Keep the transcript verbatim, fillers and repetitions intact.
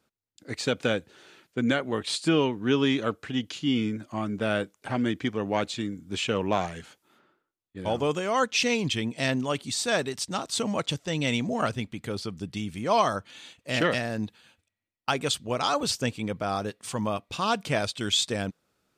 except that the networks still really are pretty keen on that, how many people are watching the show live. You know? Although they are changing, and like you said, it's not so much a thing anymore, I think, because of the D V R. And, sure. and I guess what I was thinking about it from a podcaster's standpoint,